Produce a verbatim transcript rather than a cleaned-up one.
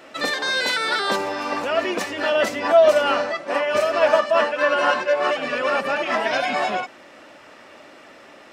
Bravissima la signora! E oramai fa parte della lanterina, è una famiglia, capisci?